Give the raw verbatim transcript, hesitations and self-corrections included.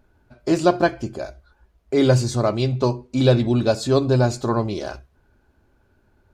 Es la práctica, el asesoramiento y la divulgación de la astronomía.